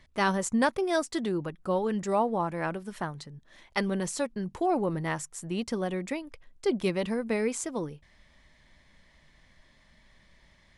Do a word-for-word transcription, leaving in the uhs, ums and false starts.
Thou hast nothing else to do but go and draw water out of the fountain, and when a certain poor woman asks thee to let her drink, to give it her very civilly.